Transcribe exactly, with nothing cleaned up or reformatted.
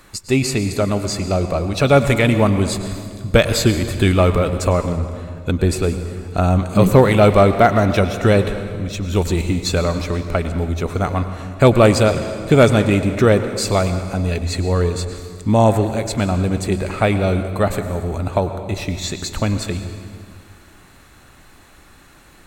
D C's done obviously Lobo, which I don't think anyone was better suited to do Lobo at the time than, than Bisley. Um, Authority Lobo, Batman Judge Dredd, which was obviously a huge seller. I'm sure he paid his mortgage off with that one. Hellblazer, two thousand A D, did Dredd, Slain, and the A B C Warriors. Marvel, X-Men Unlimited, Halo, graphic novel, and Hulk issue six twenty.